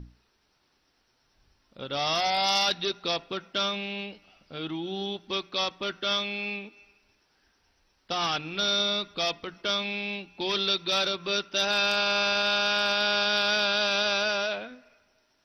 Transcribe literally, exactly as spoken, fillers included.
राज कपटं रूप कपटं धन कपटं कुल गर्भ तै